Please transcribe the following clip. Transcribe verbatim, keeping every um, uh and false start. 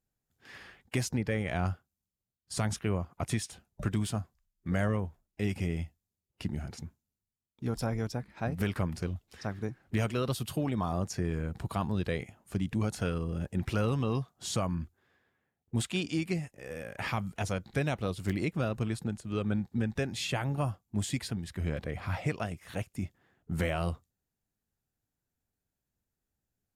Gæsten i dag er sangskriver, artist, producer, Maro, a k a. Kim Johansen. Jo tak, jo tak. Hej. Velkommen til. Tak for det. Vi har glædet os utrolig meget til programmet i dag, fordi du har taget en plade med, som måske ikke øh, har... Altså, den her plade har selvfølgelig ikke været på listen indtil videre, men, men den genre musik, som vi skal høre i dag, har heller ikke rigtig været.